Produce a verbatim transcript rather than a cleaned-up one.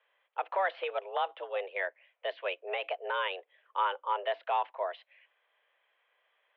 Of course, he would love to win here this week, make it nine on, on this golf course.